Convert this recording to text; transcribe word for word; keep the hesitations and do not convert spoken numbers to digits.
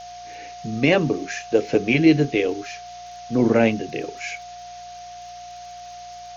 membros da família de Deus no reino de Deus.